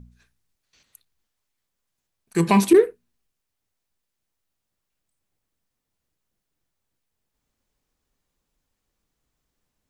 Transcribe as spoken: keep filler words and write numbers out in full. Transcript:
Que penses-tu?